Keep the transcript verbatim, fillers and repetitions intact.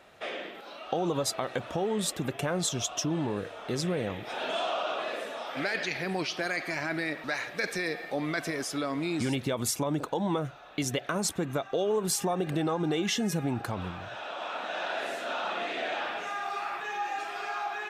All of us are opposed to the cancer's tumor, Israel. Unity of Islamic Ummah is the aspect that all of Islamic denominations have in common.